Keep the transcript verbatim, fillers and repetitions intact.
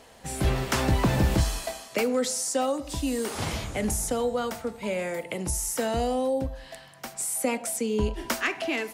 They were so cute and so well prepared and so sexy. I can't